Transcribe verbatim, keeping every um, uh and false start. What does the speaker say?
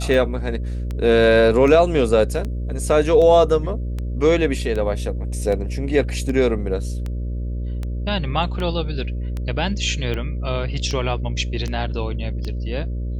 şey yapmak hani e, rol almıyor zaten. Hani sadece o adamı böyle bir şeyle başlatmak isterdim. Çünkü yakıştırıyorum biraz. Yani makul olabilir. Ya ben düşünüyorum hiç rol almamış biri nerede oynayabilir diye.